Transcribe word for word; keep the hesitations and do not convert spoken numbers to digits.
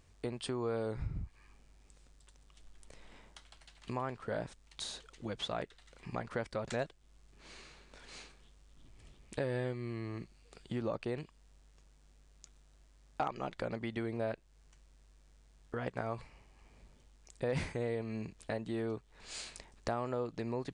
into a Minecraft website, minecraft dot net. Um, you log in. I'm not gonna be doing that right now. Um, and you download the multi